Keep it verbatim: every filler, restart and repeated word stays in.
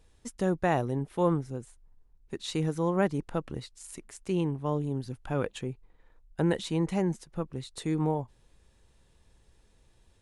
Miss Dobell informs us that she has already published sixteen volumes of poetry and that she intends to publish two more.